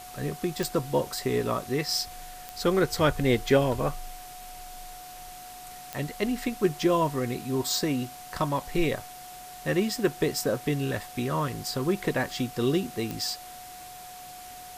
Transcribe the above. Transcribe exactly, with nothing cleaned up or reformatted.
and it'll be just a box here like this. So I'm going to type in here Java, and anything with Java in it you'll see come up here. Now these are the bits that have been left behind, so we could actually delete these.